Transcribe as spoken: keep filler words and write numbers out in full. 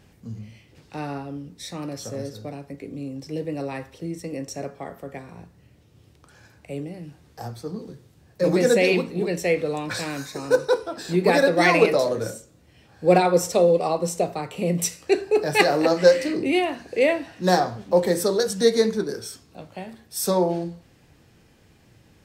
Mm-hmm. Um, Shauna, Shauna says said. What I think it means: living a life pleasing and set apart for God. Amen. Absolutely. You've been saved. Deal, you've been saved a long time, Shauna. You got the right answers. All of that. What I was told, all the stuff I can't do. I see, I love that too. Yeah, yeah. Now, okay, so let's dig into this. Okay. So